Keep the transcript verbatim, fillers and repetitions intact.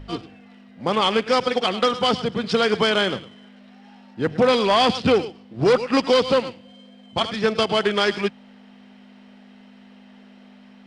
మన అనకాపల్లికి ఒక under pass తెప్పించలేకపోయారు ఆయన. ఎప్పుడో లాస్ట్ ఓట్ల కోసం భారతీయ జనతా పార్టీ నాయకులు